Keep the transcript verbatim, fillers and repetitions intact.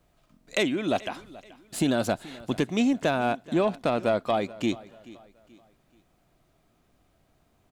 Ei yllätä sinänsä, mutta mihin tämä johtaa tämä kaikki?